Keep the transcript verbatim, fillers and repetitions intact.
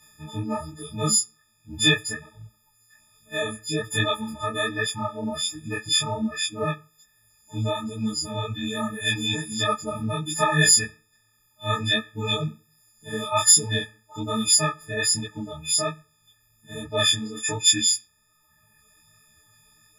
Cep telefon haberleşme amaçlı iletişim amaçlı kullandığımız zaman dünyanın en iyi icatlarından bir tanesi. Ancak bunun e, aksini kullanırsak, tersini kullanırsak e, başımıza çok çiz